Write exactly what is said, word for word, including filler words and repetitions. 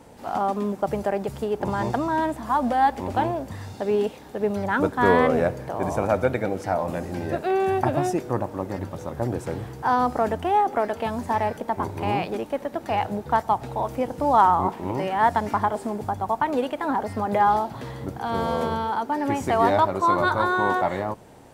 um, buka pintu rezeki teman-teman, sahabat, mm-hmm. itu kan lebih lebih menyenangkan. Betul ya. Gitu. Jadi salah satunya dengan usaha online ini ya. Mm-hmm. Apa sih produk-produk yang dipasarkan biasanya? Uh, produknya ya produk yang sehari-hari kita pakai. Mm-hmm. Jadi kita tuh kayak buka toko virtual mm-hmm. gitu ya, tanpa harus membuka toko kan. Jadi kita nggak harus modal uh, apa namanya fisik sewa ya, toko, harus sewa toko, karyawan.